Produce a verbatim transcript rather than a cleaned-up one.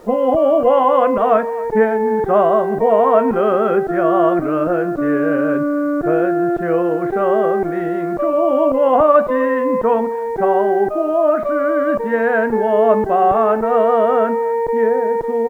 童话乃天上欢乐降人间，恳求圣灵住我心中，超过世间万般恩。耶稣